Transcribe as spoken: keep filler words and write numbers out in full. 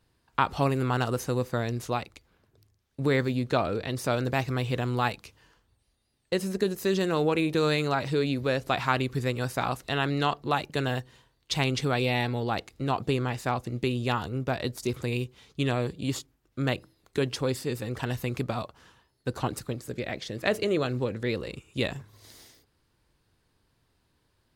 upholding the mana of the Silver Thrones, like, wherever you go. And so in the back of my head, I'm like, is this a good decision, or what are you doing? Like, who are you with? Like, how do you present yourself? And I'm not, like, going to change who I am or, like, not be myself and be young, but it's definitely, you know, you make good choices and kind of think about the consequences of your actions, as anyone would, really. Yeah.